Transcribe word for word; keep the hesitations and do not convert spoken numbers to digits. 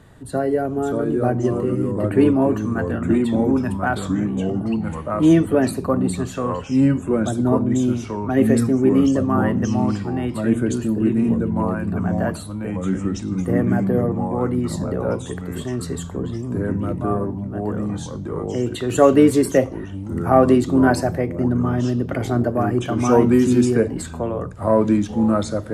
Sayama the dream mode matter moon passion. Influence the condition source, but not me. Manifesting within the mind, the mode for nature. Manifesting within the mind, the mode for nature. Their material bodies and the object of senses causing their material bodies and the nature. So this is the how these gunas affect in the mind when the prasanta vahita mind is colored. How these gunas affect.